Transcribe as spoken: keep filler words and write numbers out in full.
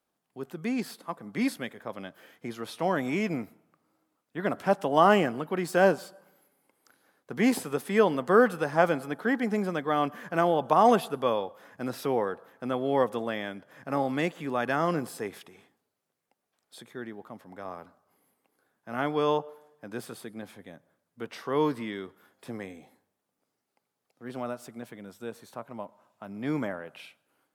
with the beast. How can beasts make a covenant? He's restoring Eden. You're going to pet the lion. Look what he says. The beasts of the field and the birds of the heavens and the creeping things on the ground, and I will abolish the bow and the sword and the war of the land, and I will make you lie down in safety. Security will come from God. And I will, and this is significant, betroth you to me. The reason why that's significant is this. He's talking about a new marriage.